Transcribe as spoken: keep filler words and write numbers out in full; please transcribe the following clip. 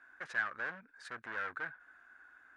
"Get out then," said the ogre.